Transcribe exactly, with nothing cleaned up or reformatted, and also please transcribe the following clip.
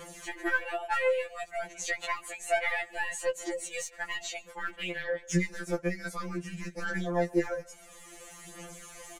Chicago, area with Northeastern Counseling Center and the Substance Use Prevention Coordinator. Gee, there's a big, that's why would you get that right there?